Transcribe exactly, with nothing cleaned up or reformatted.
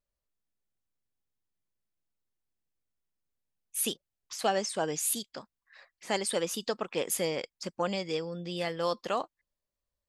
Sí, suave, suavecito. Sale suavecito porque se, se pone de un día al otro